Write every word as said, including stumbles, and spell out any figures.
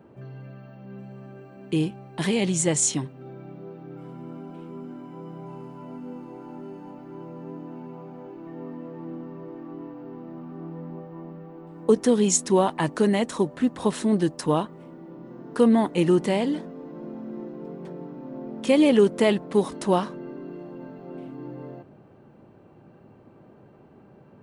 et réalisation. Autorise-toi à connaître au plus profond de toi. Comment est l'autel? Quel est l'autel pour toi?